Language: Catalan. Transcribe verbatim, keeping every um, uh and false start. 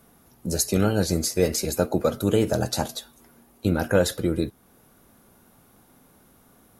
Gestiona les incidències de cobertura i de la xarxa, i marca les prioritzacions.